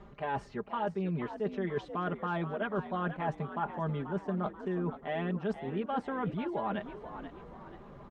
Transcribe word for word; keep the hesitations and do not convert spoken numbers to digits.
Podcasts, your Podbean, your Stitcher, your Spotify, whatever podcasting platform you listen up to, and just leave us a review on it.